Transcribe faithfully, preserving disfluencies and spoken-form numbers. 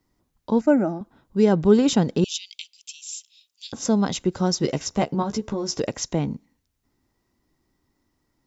overall we are bullish on Asian equities not so much because we expect multiples to expand